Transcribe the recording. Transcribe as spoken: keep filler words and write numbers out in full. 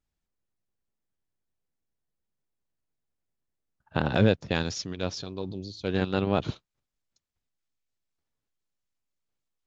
Ha, evet yani simülasyonda olduğumuzu söyleyenler var.